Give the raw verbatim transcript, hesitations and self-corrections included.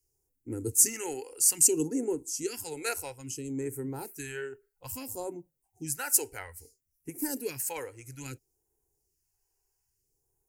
Mabatzino, some sort of limud, shiachal mechacham sheim mefer matir, a chacham who's not so powerful. He can't do hafara, he can do